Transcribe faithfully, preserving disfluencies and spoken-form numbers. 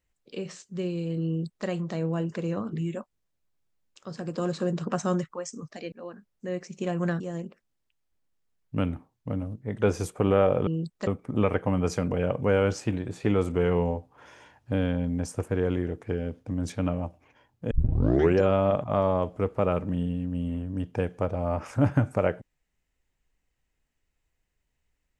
Es del treinta igual, creo, el libro. O sea que todos los eventos que pasaron después me gustaría, pero bueno, debe existir alguna guía de él. Bueno, bueno, eh, gracias por la, El tre- la, la recomendación. Voy a, voy a ver si, si los veo eh, en esta feria del libro que te mencionaba. Voy Perfecto. a, a preparar mi, mi, mi té para, para